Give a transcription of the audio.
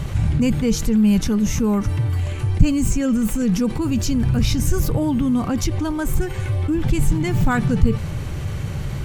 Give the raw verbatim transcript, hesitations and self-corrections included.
netleştirmeye çalışıyor. Tenis yıldızı Djokovic'in aşısız olduğunu açıklaması ülkesinde farklı tepki